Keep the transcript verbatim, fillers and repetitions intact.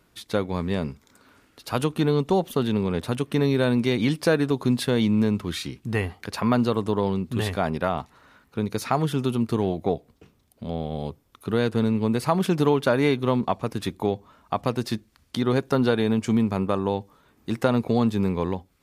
시자고 하면 자족 기능은 또 없어지는 거네요. 자족 기능이라는 게 일자리도 근처에 있는 도시. 네. 그러니까 잠만 자러 들어오는 도시가 네. 아니라 그러니까 사무실도 좀 들어오고 어 그래야 되는 건데 사무실 들어올 자리에 그럼 아파트 짓고 아파트 짓기로 했던 자리에는 주민 반발로 일단은 공원 짓는 걸로